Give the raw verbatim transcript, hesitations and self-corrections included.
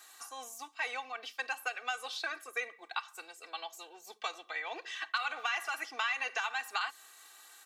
so super jung und ich finde das dann immer so schön zu sehen. Gut, achtzehn ist immer noch so super, super jung, aber du weißt, was ich meine. Damals war es